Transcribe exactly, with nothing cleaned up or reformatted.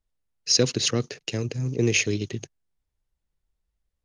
Self-destruct countdown initiated.